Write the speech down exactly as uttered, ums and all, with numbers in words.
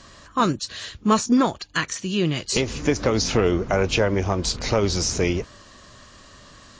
Hunt must not axe the unit. If this goes through and Jeremy Hunt closes the